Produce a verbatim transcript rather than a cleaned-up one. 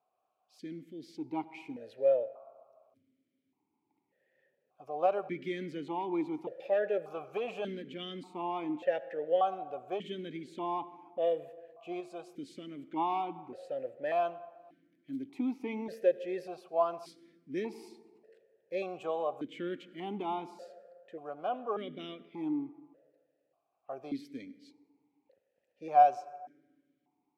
sinful seduction as well. Now, the letter begins, as always, with a part of the vision that John saw in chapter one, the vision that he saw of Jesus, the Son of God, the Son of Man. And the two things that Jesus wants this angel of the church and us to remember about him are these things. He has